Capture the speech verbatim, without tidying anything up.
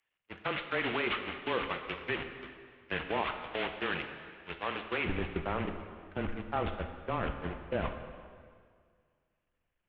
It comes straight away from his work on his business, and had walked the whole journey, was on his way to Mister Bounty's country house at the start for himself.